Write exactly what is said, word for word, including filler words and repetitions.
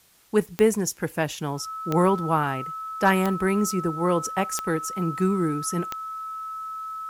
With business professionals worldwide, Diane brings you the world's experts and gurus in